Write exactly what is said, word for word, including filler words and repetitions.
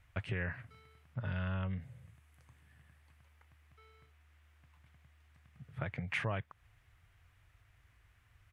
Back here. Um, if I can try